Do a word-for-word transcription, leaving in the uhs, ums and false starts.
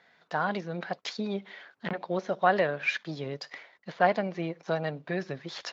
da die Sympathie eine große Rolle spielt. Es sei denn, Sie so einen Bösewicht